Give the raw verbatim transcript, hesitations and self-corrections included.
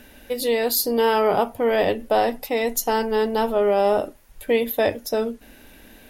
Radio Ceará operated by Cayetano Navarro, prefect of